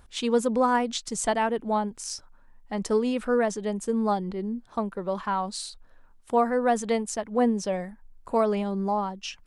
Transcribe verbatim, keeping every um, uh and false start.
She was obliged to set out at once, and to leave her residence in London, Hunkerville House, for her residence at Windsor, Corleone Lodge.